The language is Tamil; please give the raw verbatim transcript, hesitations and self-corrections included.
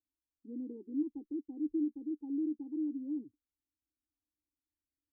என்னுடைய விண்ணப்பத்தை பரிசீலிப்பதில் கல்லூரி தவறியது ஏன்?